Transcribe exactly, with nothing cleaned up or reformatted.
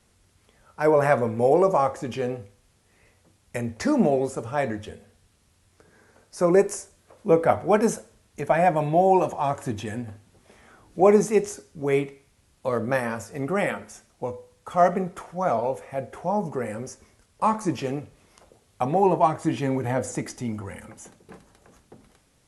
I will have a mole of oxygen and two moles of hydrogen. So let's look up. What is, if I have a mole of oxygen, what is its weight or mass in grams? Well, carbon twelve had twelve grams. Oxygen, a mole of oxygen would have sixteen grams.